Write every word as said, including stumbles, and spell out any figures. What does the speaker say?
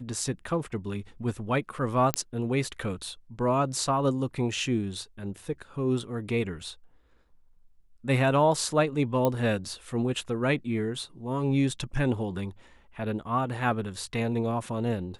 to sit comfortably, with white cravats and waistcoats, broad, solid-looking shoes, and thick hose or gaiters. They had all slightly bald heads, from which the right ears, long used to pen-holding, had an odd habit of standing off on end,